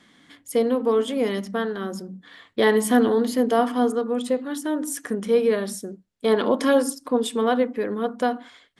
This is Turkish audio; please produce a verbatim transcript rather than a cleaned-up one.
Senin o borcu yönetmen lazım. Yani sen onun için daha fazla borç yaparsan sıkıntıya girersin. Yani o tarz konuşmalar yapıyorum. Hatta